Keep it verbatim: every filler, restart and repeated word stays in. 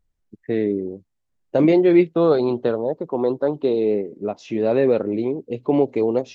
Sí. También yo he visto en internet que comentan que la ciudad de Berlín es como que una